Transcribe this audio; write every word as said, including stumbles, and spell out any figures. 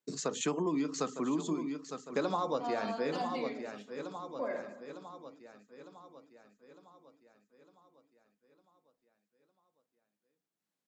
يخسر شغله ويخسر فلوسه ويخسر كلام عبط يعني فاهم عبط يعني كلام عبط يعني كلام عبط يعني كلام عبط يعني كلام عبط يعني كلام عبط يعني كلام عبط يعني كلام عبط يعني